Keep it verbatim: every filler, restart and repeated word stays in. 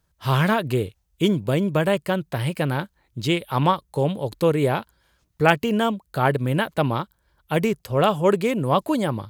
ᱦᱟᱦᱟᱲᱟᱜ ᱜᱮ ! ᱤᱧ ᱵᱟᱹᱧ ᱵᱟᱰᱟᱭ ᱠᱟᱱ ᱛᱟᱦᱮᱸ ᱠᱟᱱᱟ ᱡᱮ ᱟᱢᱟᱜ ᱠᱚᱢ ᱚᱠᱛᱚ ᱨᱮᱭᱟᱜ ᱯᱞᱟᱴᱤᱱᱟᱢ ᱠᱟᱨᱰ ᱢᱮᱱᱟᱜ ᱛᱟᱢᱟ ᱾ ᱟᱹᱰᱤ ᱛᱷᱚᱲᱟ ᱦᱚᱲ ᱜᱮ ᱱᱚᱣᱟ ᱠᱚ ᱧᱟᱢᱟ ᱾